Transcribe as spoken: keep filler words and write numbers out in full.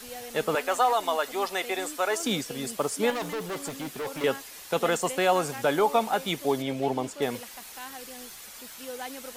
Это доказало молодежное первенство России среди спортсменов до двадцати трёх лет, которое состоялось в далеком от Японии Мурманске.